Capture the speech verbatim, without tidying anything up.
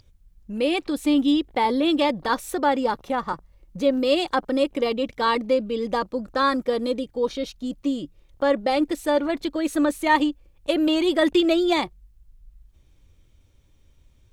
में तुसें गी पैह्लें गै दस बारी आखेआ हा जे में अपने क्रैडिट कार्ड दे बिल्ल दा भुगतान करने दी कोशश कीती पर बैंक सर्वर च कोई समस्या ही। एह् मेरी गलती नेईं ऐ!